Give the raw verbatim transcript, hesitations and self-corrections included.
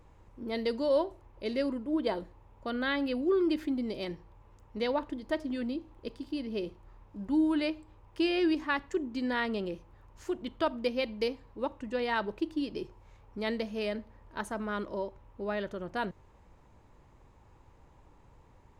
ñande goo e lewru duuƴal ko nangue wulngue findini en nde waktuji tati joni e kikiɗe he duule keewi ha cuddi nangue nge fuɗɗi tobde hedde waktu joyaabo kikiɗe ñande hen asaman o waylatono tan